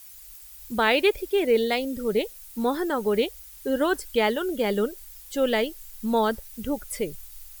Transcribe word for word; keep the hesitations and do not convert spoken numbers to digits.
বাইরে থেকে রেললাইন ধরে মহানগরে রোজ গ্যালন গ্যালন চোলাই মদ ঢুকছে।